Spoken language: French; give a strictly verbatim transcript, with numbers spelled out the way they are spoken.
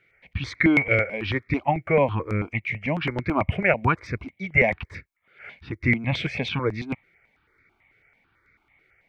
puisque euh, j'étais encore euh, étudiant, j'ai monté ma première boîte qui s'appelait Ideact. C'était une association le dix-neuf